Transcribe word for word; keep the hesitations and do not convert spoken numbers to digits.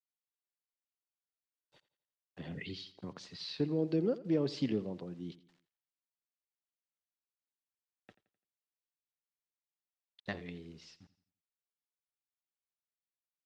Euh, oui, donc c'est seulement demain, ou bien aussi le vendredi? Ah oui,